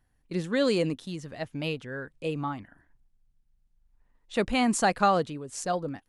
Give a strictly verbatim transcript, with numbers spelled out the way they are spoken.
It is really in the keys of F major, A minor. Chopin's psychology was seldom